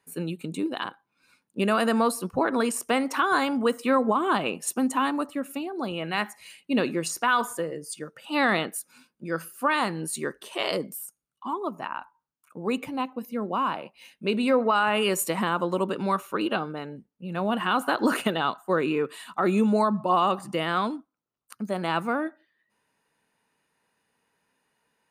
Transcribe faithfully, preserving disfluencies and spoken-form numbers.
And you can do that. You know, and then most importantly, spend time with your why, spend time with your family. And that's, you know, your spouses, your parents, your friends, your kids, all of that. Reconnect with your why. Maybe your why is to have a little bit more freedom. And you know what? How's that looking out for you? Are you more bogged down than ever?